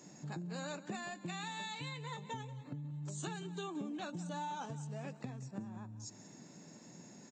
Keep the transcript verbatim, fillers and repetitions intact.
ከብር ከቀይነታ ስንቱን ነፍስ አስለቀሳ